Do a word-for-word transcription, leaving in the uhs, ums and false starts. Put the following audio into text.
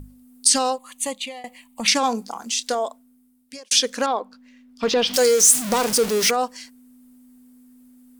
co chcecie osiągnąć. To pierwszy krok, chociaż to jest bardzo dużo,